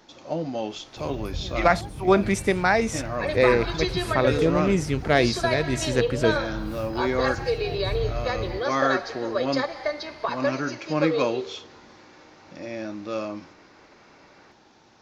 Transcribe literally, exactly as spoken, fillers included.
almost totally silent. Eu acho que o One Piece tem mais, é, como é que fala, tem um nomezinho pra isso, né, desses episódios. And, uh, we are uh, wired for one, one hundred twenty volts, and um,